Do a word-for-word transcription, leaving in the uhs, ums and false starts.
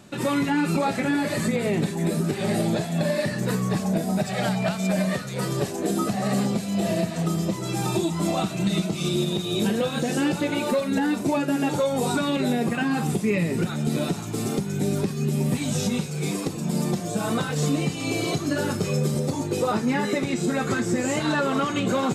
Con l'acqua, grazie. Allontanatevi con l'acqua dalla console, grazie. Bagnatevi sulla passerella o non in console.